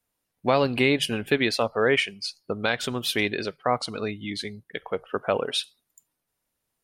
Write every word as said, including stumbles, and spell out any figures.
While engaged in amphibious operations, the maximum speed is approximately using equipped propellers.